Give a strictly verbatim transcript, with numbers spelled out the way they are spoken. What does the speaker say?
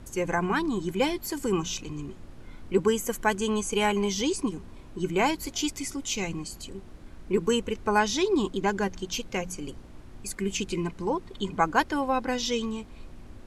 в романе являются вымышленными. Любые совпадения с реальной жизнью являются чистой случайностью. Любые предположения и догадки читателей – исключительно плод их богатого воображения